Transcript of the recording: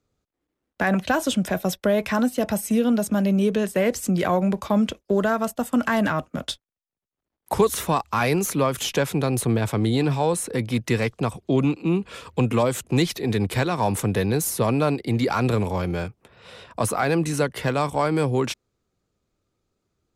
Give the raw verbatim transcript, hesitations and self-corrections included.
Bei einem klassischen Pfefferspray kann es ja passieren, dass man den Nebel selbst in die Augen bekommt oder was davon einatmet. Kurz vor eins läuft Steffen dann zum Mehrfamilienhaus. Er geht direkt nach unten und läuft nicht in den Kellerraum von Dennis, sondern in die anderen Räume. Aus einem dieser Kellerräume holt